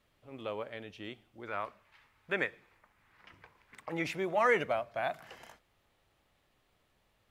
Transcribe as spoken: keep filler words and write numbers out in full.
and lower energy without limit. And you should be worried about that